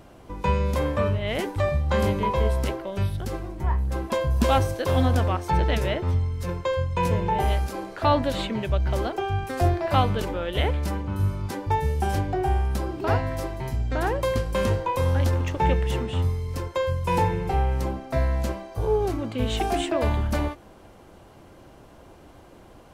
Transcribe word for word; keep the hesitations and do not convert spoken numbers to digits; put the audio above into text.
Evet. Anne de destek olsun. Bastır. Ona da bastır. Evet. Evet. Kaldır şimdi bakalım. Kaldır böyle. Bak. Bak. Ay bu çok yapışmış. Oo, bu değişik bir şey oldu.